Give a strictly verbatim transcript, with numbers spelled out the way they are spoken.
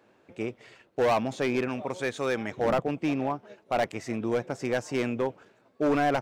que podamos seguir en un proceso de mejora continua para que sin duda esta siga siendo una de las